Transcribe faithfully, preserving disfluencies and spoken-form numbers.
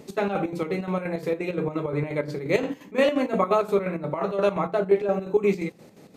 அப்படின்னு சொல்லிட்டு இந்த மாதிரியான செய்திகளுக்கு வந்து பாத்தீங்கன்னா கிடைச்சிருக்கு. மேலும் இந்த பகாசுரன் இந்த படத்தோட மத்த அப்டேட்ல வந்து கூடிய